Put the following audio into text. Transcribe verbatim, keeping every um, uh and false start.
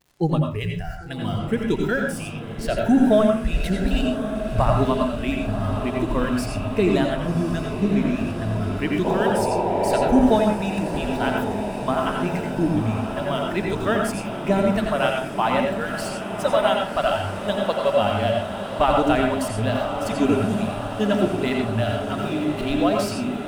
o magbenta ng mga cryptocurrency sa KuCoin P two P. Bago ka mag-trade ng mga cryptocurrency, kailangan mo munang bumili ng mga cryptocurrency sa KuCoin P two P platform. Maaari kang bumili ng mga cryptocurrency gamit ang maraming fiat currency sa maraming paraan ng pagbabayad. Bago tayo magsimula, siguraduhin na nakumpleto na ang iyong K Y C